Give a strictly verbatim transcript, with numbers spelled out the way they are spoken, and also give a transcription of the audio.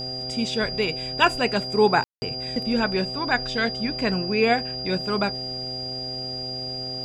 t-shirt day. That's like a throwback day. If you have your throwback shirt, you can wear your throwback